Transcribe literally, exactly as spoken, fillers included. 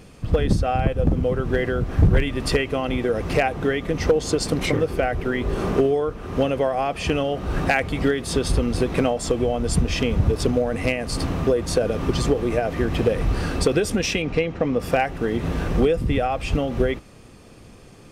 play side of the motor grader, ready to take on either a cat grade control system from sure. the factory or one of our optional AccuGrade systems that can also go on this machine. That's a more enhanced blade setup, which is what we have here today. So this machine came from the factory with the optional grade